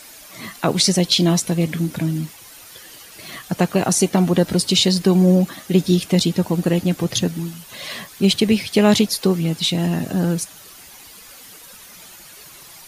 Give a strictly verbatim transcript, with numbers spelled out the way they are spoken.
A už se začíná stavět dům pro ně. A takhle asi tam bude prostě šest domů lidí, kteří to konkrétně potřebují. Ještě bych chtěla říct tu věc, že